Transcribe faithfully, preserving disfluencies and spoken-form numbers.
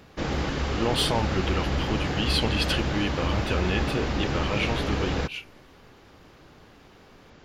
L'ensemble de leurs produits sont distribués par internet et par agence de voyage.